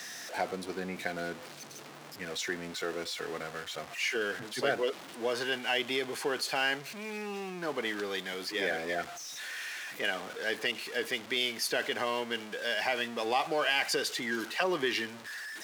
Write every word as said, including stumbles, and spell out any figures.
happens with any kind of, you know, streaming service or whatever. So sure. It's like, what, was it an idea before its time? Mm, nobody really knows yet. Yeah, yeah. You know, I think I think being stuck at home and uh, having a lot more access to your television